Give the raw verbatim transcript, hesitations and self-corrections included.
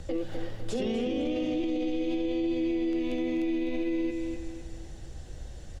T